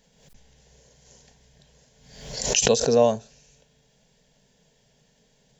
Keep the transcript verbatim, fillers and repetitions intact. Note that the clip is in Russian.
что сказала